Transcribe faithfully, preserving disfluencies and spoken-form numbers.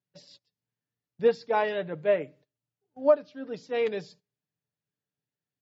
this guy in a debate. What it's really saying is,